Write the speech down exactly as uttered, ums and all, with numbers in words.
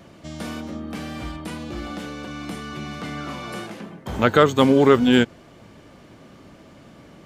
На каждом уровне